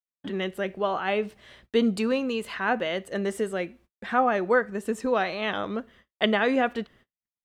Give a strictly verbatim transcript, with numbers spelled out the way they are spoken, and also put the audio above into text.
And it's like, well, I've been doing these habits and this is like how I work. This is who I am. And now you have to